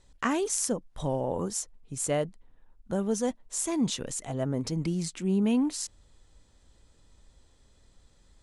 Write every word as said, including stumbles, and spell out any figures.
"I suppose," he said, "there was a sensuous element in these dreamings."